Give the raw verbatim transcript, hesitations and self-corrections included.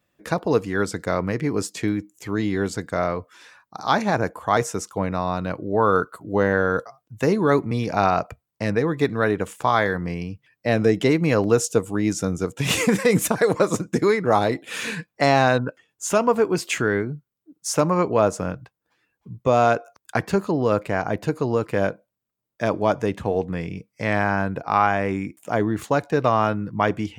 A couple of years ago, maybe it was two, three years ago, I had a crisis going on at work where they wrote me up and they were getting ready to fire me. And they gave me a list of reasons of the things I wasn't doing right. And some of it was true. Some of it wasn't. But I took a look at, I took a look at, at what they told me. And I, I reflected on my, be,